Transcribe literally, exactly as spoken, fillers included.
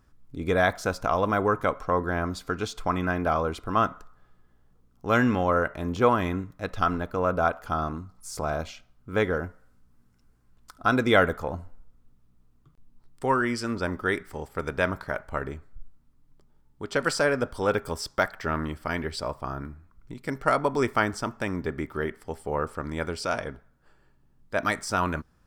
You get access to all of my workout programs for just twenty-nine dollars per month. Learn more and join at tomnikkola.com slash vigor. On to the article. Four reasons I'm grateful for the Democrat Party. Whichever side of the political spectrum you find yourself on, you can probably find something to be grateful for from the other side. That might sound